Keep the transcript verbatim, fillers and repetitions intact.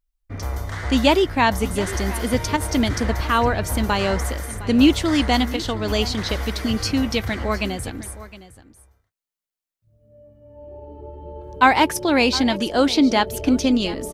The Yeti crab's existence is a testament to the power of symbiosis, the mutually beneficial relationship between two different organisms. Our exploration of the ocean depths continues.